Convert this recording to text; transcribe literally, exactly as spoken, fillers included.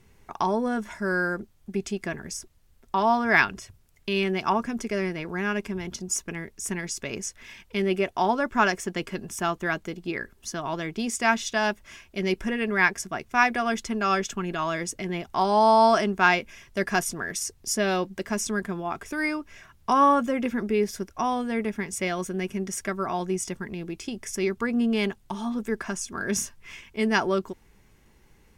all of her boutique owners all around. And they all come together and they rent out a convention center space, and they get all their products that they couldn't sell throughout the year. So all their de-stash stuff, and they put it in racks of like five dollars, ten dollars, twenty dollars, and they all invite their customers. So the customer can walk through all of their different booths with all of their different sales, and they can discover all these different new boutiques. So you're bringing in all of your customers in that local.